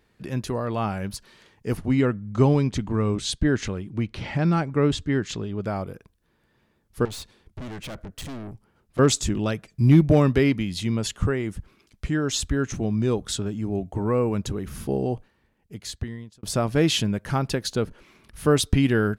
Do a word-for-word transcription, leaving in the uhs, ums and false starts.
into our lives if we are going to grow spiritually. We cannot grow spiritually without it. First Peter chapter two, verse two, like newborn babies, you must crave pure spiritual milk so that you will grow into a full experience of salvation. The context of First Peter